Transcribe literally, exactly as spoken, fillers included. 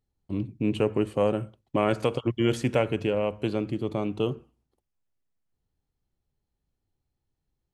Non non ce la puoi fare. Ma è stata l'università che ti ha appesantito tanto?